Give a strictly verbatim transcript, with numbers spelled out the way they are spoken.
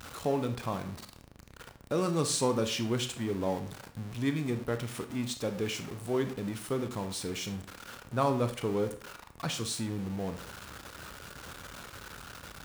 cold and time. Eleanor saw that she wished to be alone, and believing it better for each that they should avoid any further conversation, now left her with, "I shall see you in the morning."